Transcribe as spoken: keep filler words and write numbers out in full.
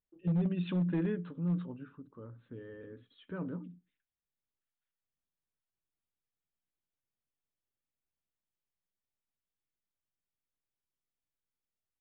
Une émission télé tournée autour du foot, quoi. C'est c'est super bien.